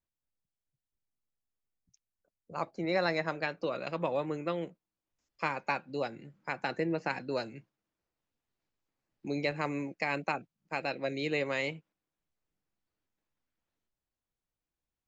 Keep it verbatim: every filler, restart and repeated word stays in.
รับทีนี้กำลังจะทำการตรวจแล้วเขาบอกว่ามึงต้องผ่าตัดด่วนผ่าตัดเส้นประสาทด่วนมึงจะทำการตัดผ่าตัดวันนี้เลยไหม